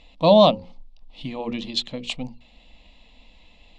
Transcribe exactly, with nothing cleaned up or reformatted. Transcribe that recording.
"Go on," he ordered his coachman.